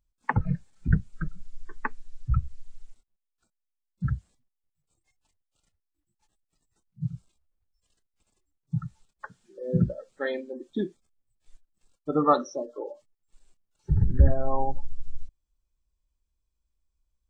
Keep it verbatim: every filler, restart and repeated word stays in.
And our frame number two for the run cycle. Now,